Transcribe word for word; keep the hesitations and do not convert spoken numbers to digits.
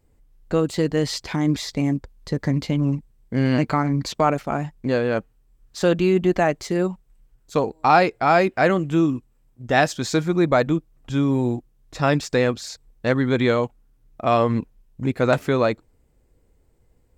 go to this timestamp to continue, mm. like on Spotify. Yeah, yeah. So do you do that too? So I, I, I don't do that specifically, but I do do timestamps every video, um, because I feel like